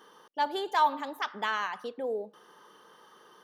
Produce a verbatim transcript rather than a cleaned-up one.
แล้วพี่จองทั้งสัปดาห์คิดดู